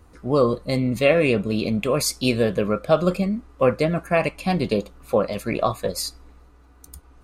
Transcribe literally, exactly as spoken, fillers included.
will invariably endorse either the Republican or Democratic candidate for every office.